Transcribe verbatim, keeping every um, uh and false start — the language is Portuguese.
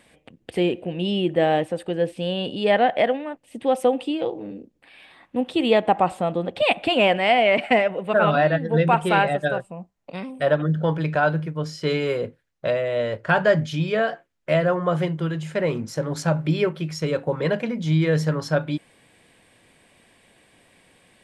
ser comida, essas coisas assim. E era, era uma situação que eu não queria estar passando. Quem é, quem é, né? Eu vou falar, Não, era, hum, eu vou lembro que passar essa era, situação. Hum. era muito complicado que você, é, cada dia era uma aventura diferente. Você não sabia o que que você ia comer naquele dia, você não sabia